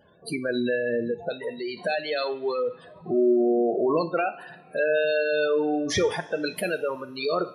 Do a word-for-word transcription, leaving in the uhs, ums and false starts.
كما ايطاليا ولندرا ومشاو حتى من كندا ومن نيويورك